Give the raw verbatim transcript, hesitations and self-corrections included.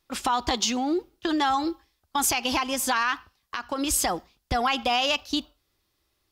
por falta de um, tu não consegue realizar a comissão. Então, a ideia é que